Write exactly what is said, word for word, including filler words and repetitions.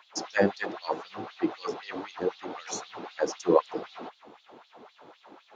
It's planted often because every healthy person has two of them.